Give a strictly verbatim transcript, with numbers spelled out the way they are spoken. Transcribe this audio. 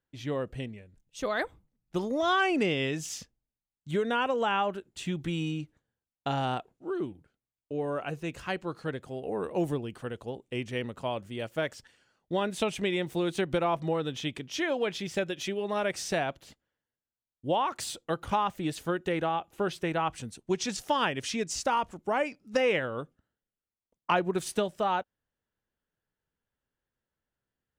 is your opinion. Sure. The line is you're not allowed to be uh, rude or, I think, hypercritical or overly critical. A J McCall at V F X. One social media influencer bit off more than she could chew when she said that she will not accept walks or coffee as first date, op- first date options, which is fine. If she had stopped right there, I would have still thought,